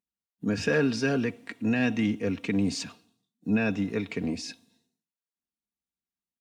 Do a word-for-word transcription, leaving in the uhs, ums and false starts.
مثال ذلك نادي الكنيسة. نادي الكنيسة